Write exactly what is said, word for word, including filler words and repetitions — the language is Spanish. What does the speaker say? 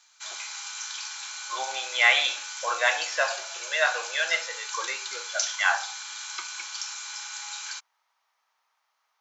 Rumiñahui organiza sus primeras reuniones en el Colegio Chapinal.